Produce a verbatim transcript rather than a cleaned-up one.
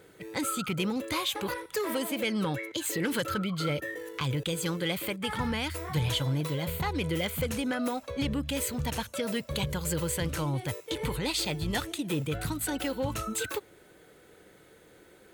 ainsi que des montages pour tous vos événements et selon votre budget. À l'occasion de la fête des grands-mères, de la journée de la femme et de la fête des mamans, les bouquets sont à partir de quatorze euros cinquante. Et pour l'achat d'une orchidée des trente-cinq euros, dix pour cent